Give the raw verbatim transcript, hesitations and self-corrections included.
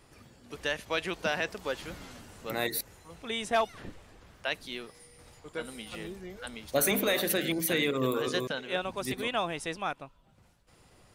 O T F pode ultar reto bot, viu? Bora. Nice. Please help. Tá aqui, o tá no mid. Tá, mid, tá sem flash essa Jinx aí, o... Eu não consigo ir não, rei, vocês matam.